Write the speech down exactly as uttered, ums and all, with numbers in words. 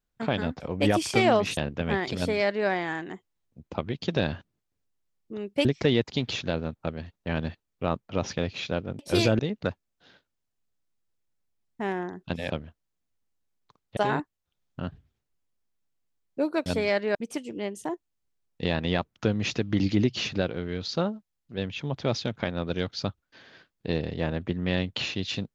Aha. Kaynat. O bir Peki şey yaptığım bir olsun. şey yani demek Ha, ki işe ben yarıyor yani. tabii ki de. Hmm, Peki, Özellikle yetkin kişilerden tabii. Yani ra- rastgele kişilerden. peki Özel değil de. ha, Hani tabii. Yani, da heh, yok yok şey ben, yarıyor. Bitir cümleni sen. yani yaptığım işte bilgili kişiler övüyorsa benim için motivasyon kaynağıdır. Yoksa e, yani bilmeyen kişi için